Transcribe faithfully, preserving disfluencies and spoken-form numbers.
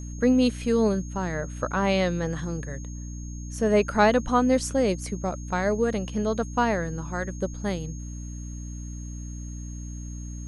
Bring me fuel and fire, for I am an hungered. So they cried upon their slaves, who brought firewood and kindled a fire in the heart of the plain.